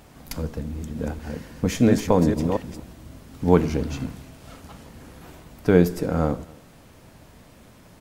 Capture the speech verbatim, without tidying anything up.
в этом мире. Да. Мужчина исполнит волю женщины. То есть